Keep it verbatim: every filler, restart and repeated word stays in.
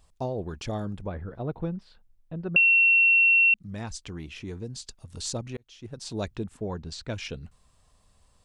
All were charmed by her eloquence and the mastery she evinced of the subject she had selected for discussion.